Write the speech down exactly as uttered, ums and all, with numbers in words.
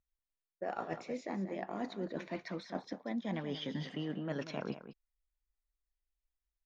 The artists and their art would affect how subsequent generations viewed military.